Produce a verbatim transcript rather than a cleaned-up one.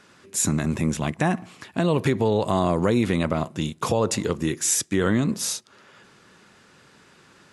and then things like that. And a lot of people are raving about the quality of the experience.